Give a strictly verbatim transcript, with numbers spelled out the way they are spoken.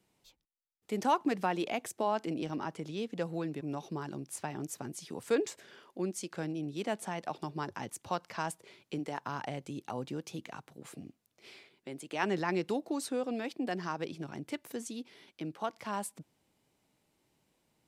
Den Talk mit Wally Export in ihrem Atelier wiederholen wir nochmal um zweiundzwanzig Uhr fünf und Sie können ihn jederzeit auch nochmal als Podcast in der A R D-Audiothek abrufen. Wenn Sie gerne lange Dokus hören möchten, dann habe ich noch einen Tipp für Sie. Im Podcast